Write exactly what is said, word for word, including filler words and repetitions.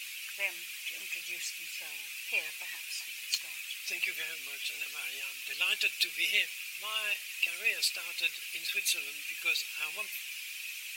them to introduce themselves. Per, perhaps we could start. Thank you very much, Anna Maria. I'm delighted to be here. My career started in Switzerland because I want